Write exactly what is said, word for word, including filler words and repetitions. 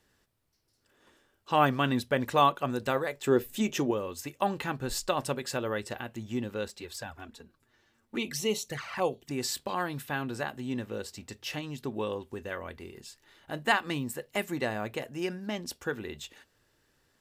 Hi, my name is Ben Clark. I'm the Director of Future Worlds, the on-campus startup accelerator at the University of Southampton. We exist to help the aspiring founders at the university to change the world with their ideas. And that means that every day I get the immense privilege